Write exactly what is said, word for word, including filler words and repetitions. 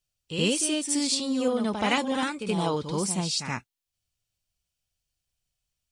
衛星通信用のパラボラアンテナを搭載した。